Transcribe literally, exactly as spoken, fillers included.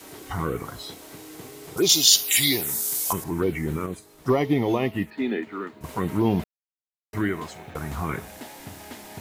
paradise. This is Ian, Uncle Reggie announced, dragging a lanky teenager into the front room. Three of us were getting high.